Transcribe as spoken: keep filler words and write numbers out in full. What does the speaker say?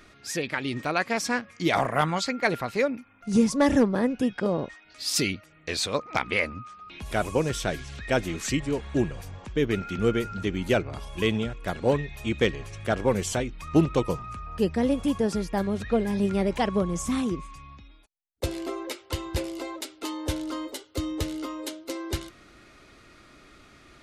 Se calienta la casa y ahorramos en calefacción. Y es más romántico. Sí, eso también. Carbones Saiz, calle Usillo uno, P veintinueve de Villalba. Leña, carbón y pellets. carbones saiz punto com. Qué calentitos estamos con la leña de Carbones Saiz.